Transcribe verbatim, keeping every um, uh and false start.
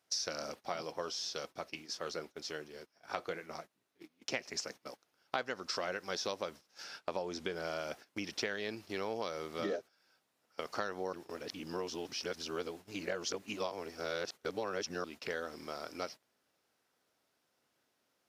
uh, pile of horse uh, pucky, as far as I'm concerned. Yeah, how could it not? It can't taste like milk. I've never tried it myself. I've I've always been a meatitarian, you know. I've, uh, yeah. A carnivore, when I eat Merzel, Schneff, Zerritho, eat ever so eat long. Uh, the more I generally care, I'm uh, not